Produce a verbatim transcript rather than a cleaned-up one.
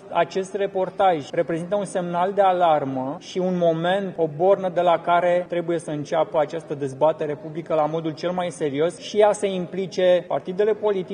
Acest reportaj reprezintă un semnal de alarmă și un moment, o bornă de la care trebuie să înceapă această dezbatere publică la modul cel mai serios și ea să implice partidele politice,